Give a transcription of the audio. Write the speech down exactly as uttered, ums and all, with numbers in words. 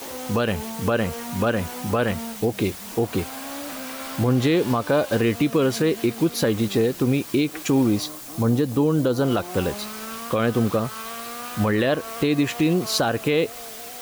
बरें बरें बरें बरें ओके ओके. म्हणजे म्हाका रेटी परसय एकूच सायजीचे तुमी एक चोवीस म्हणजे दोन डझन लागतलेच, कळ्ळें तुमकां? म्हणल्यार ते दिश्टीन सारके